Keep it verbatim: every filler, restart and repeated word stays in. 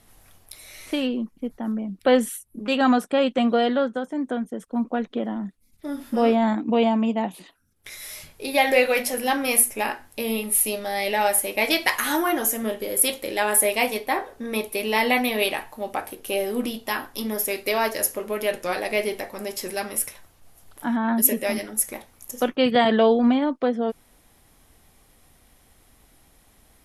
Sí, sí, también. Pues digamos que ahí tengo de los dos, entonces con cualquiera voy a, voy a mirar. Y ya luego echas la mezcla encima de la base de galleta. Ah, bueno, se me olvidó decirte, la base de galleta, métela a la nevera como para que quede durita y no se te vaya a espolvorear toda la galleta cuando eches la mezcla. No Ajá, se sí, te vayan a también. mezclar. Entonces, Porque ya lo húmedo, pues